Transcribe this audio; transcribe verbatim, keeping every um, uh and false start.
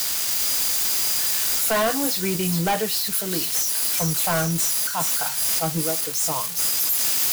Fran was reading Letters to Felice from Franz Kafka while he wrote this song.